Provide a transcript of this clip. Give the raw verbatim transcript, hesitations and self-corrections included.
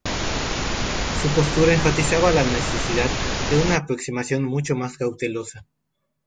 Su postura enfatizaba la necesidad de una aproximación mucho más cautelosa.